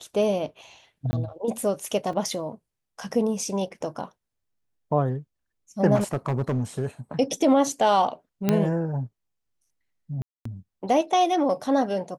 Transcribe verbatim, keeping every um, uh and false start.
来て、あの、うん。蜜をつけた場所を確認しに行くとか、はい。そんなの、出ました、カブトムシ。え、来てました。うえん。え。大体でもカナブンと